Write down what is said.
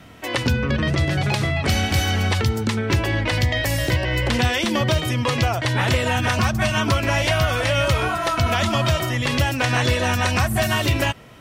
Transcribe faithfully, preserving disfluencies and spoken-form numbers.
Ngai mobeti mbonda nalela nanga pena mbonda yo yo. Ngai mobeti lindanda nalela nanga pena linda.